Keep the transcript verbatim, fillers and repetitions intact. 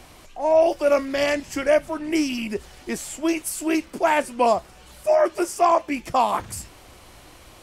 All that a man should ever need is sweet, sweet plasma for the zombie cocks.